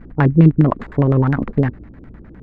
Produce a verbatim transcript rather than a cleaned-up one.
I did not follow out yet.